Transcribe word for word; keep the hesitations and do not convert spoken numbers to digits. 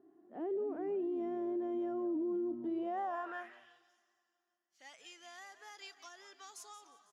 اسألوا أيان يوم القيامة فإذا برق البصر